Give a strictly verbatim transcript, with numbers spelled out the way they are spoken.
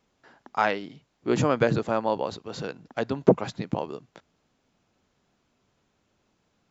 I will try my best to find out more about the person I don't procrastinate problem